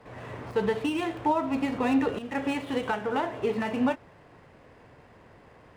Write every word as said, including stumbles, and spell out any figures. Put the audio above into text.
So the serial port which is going to interface to the controller is nothing but